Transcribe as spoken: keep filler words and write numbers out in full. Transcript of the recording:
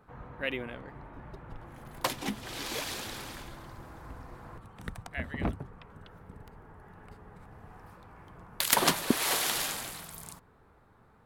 Ready whenever. All right, we're going.